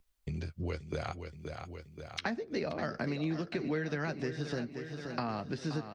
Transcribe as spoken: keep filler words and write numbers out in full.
with that, with that, with that. I think they are. I mean, you look at where they're at. This is a, uh, this is a